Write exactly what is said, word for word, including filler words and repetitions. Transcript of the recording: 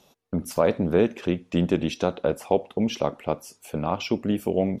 Im Zweiten Weltkrieg diente die Stadt als Hauptumschlagplatz für Nachschublieferungen